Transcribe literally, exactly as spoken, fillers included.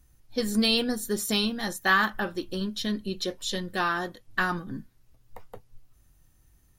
His name is the same as that of the ancient Egyptian god Amun.